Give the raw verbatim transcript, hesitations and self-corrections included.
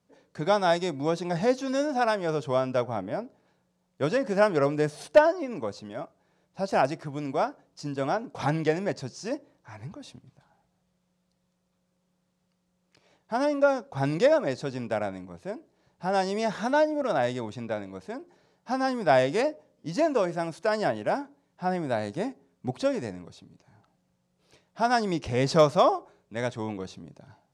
그가 나에게 무엇인가 해주는 사람이어서 좋아한다고 하면 여전히 그 사람 여러분들의 수단인 것이며 사실 아직 그분과 진정한 관계는 맺혀지지 않은 것입니다. 하나님과 관계가 맺혀진다는 것은 하나님이 하나님으로 나에게 오신다는 것은 하나님이 나에게 이젠 더 이상 수단이 아니라 하나님이 나에게 목적이 되는 것입니다. 하나님이 계셔서 내가 좋은 것입니다.